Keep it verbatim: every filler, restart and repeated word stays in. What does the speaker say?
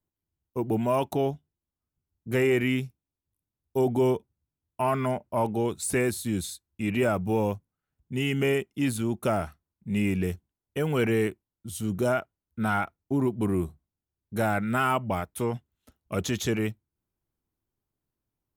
okpomọkụ ga-eri ogo ọnụ ọgụ Celsius iri abụọ n'ime izu ụka niile. Enwere zuga na urukpuru ga na-agbatụ ọchịchịrị